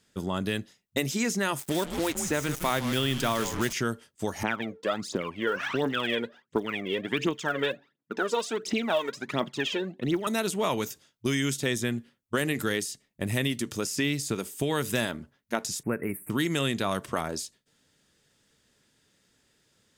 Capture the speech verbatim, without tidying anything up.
of London, and he is now four point seven five million dollars richer for having done so. He earned four million dollars for winning the individual tournament, but there was also a team element to the competition, and he won that as well with Louis Oosthuizen, Brandon Grace, and Hennie du Plessis. So the four of them got to split a three million dollars prize.